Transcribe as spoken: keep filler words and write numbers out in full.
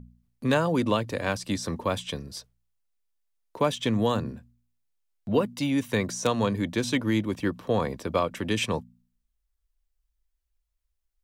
Now we'd like to ask you some questions. Question one. What do you think someone who disagreed with your point about traditional